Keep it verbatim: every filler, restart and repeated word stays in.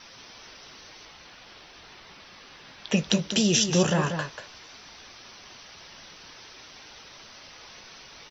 Ты тупишь, дурак.